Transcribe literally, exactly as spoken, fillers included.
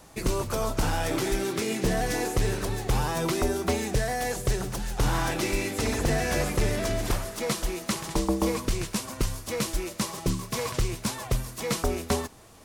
I will be there still. I will be there still. And it is destined.